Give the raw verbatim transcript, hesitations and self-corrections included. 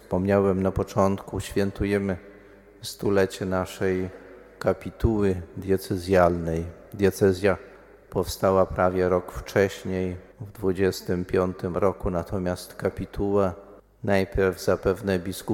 Wspomniałem na początku, świętujemy stulecie naszej kapituły diecezjalnej. Diecezja powstała prawie rok wcześniej, w dwudziestym piątym roku, natomiast kapituła najpierw zapewne biskup